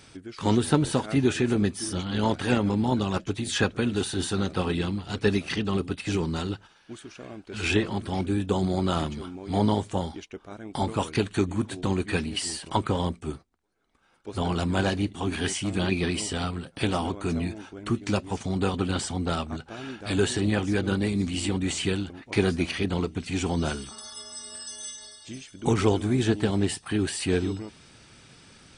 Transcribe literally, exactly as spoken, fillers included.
Quand nous sommes sortis de chez le médecin et entrés un moment dans la petite chapelle de ce sanatorium, a-t-elle écrit dans le petit journal, j'ai entendu dans mon âme, mon enfant, encore quelques gouttes dans le calice, encore un peu. Dans la maladie progressive et inguérissable, elle a reconnu toute la profondeur de l'insondable, et le Seigneur lui a donné une vision du ciel qu'elle a décrite dans le petit journal. Aujourd'hui, j'étais en esprit au ciel,